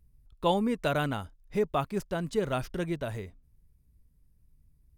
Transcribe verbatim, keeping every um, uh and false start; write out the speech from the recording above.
क़ौमी तराना हे पाकिस्तानचे राष्ट्रगीत आहे.